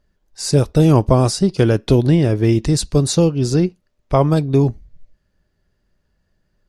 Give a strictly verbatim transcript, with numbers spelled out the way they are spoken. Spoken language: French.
Certains ont pensé que la tournée avait été sponsorisée par McDo.